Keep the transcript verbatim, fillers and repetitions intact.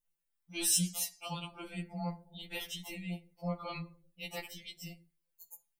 Le site w w w point liberty t v point com est activité.